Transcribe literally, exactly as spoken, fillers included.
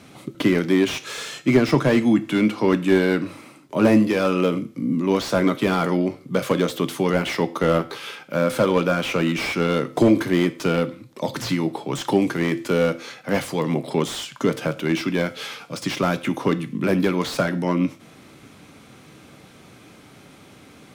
kérdés. Igen, sokáig úgy tűnt, hogy a Lengyelországnak járó befagyasztott források feloldása is konkrét akciókhoz, konkrét reformokhoz köthető, és ugye azt is látjuk, hogy Lengyelországban